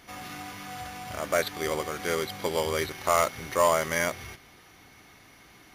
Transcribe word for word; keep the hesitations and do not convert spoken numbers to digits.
Uh, basically all I've got to do is pull all these apart and dry them out.